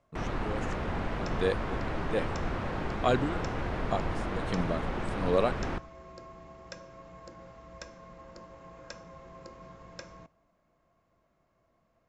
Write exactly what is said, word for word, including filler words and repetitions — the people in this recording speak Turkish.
D, D. Albümün arkasında kim var son olarak?